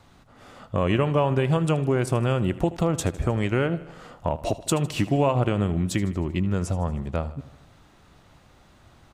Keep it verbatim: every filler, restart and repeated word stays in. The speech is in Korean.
어, 이런 가운데 현 정부에서는 이 포털 재평의를 어, 법정 기구화하려는 움직임도 있는 상황입니다.